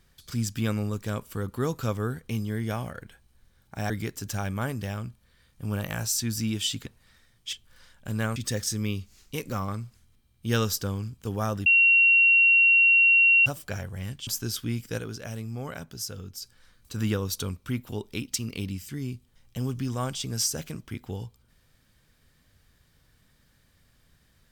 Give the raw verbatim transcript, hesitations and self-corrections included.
Please be on the lookout for a grill cover in your yard. I forget to tie mine down, and when I asked Susie if she could, she announced she texted me, "It gone." Yellowstone, the wildly tough guy ranch, this week that it was adding more episodes to the Yellowstone prequel eighteen eighty-three and would be launching a second prequel